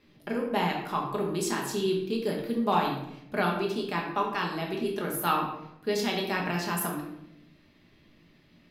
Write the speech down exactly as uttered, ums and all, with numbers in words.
รูปแบบของกลุ่มมิจฉาชีพที่เกิดขึ้นบ่อยพร้อมวิธีการป้องกันและวิธีตรวจสอบเพื่อใช้ในการประชาสัมพันธ์